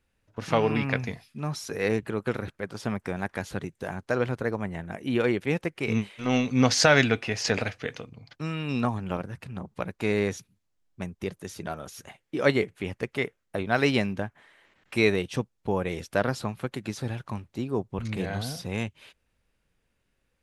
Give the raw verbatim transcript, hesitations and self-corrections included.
Por favor, Mm, ubícate. no sé, creo que el respeto se me quedó en la casa ahorita. Tal vez lo traigo mañana. Y oye, fíjate que No, no sabes lo que es el respeto, tú. mm, no, la verdad es que no. ¿Para qué es mentirte si no lo sé? Y oye, fíjate que hay una leyenda que de hecho por esta razón fue que quise hablar contigo, porque no Ya. sé.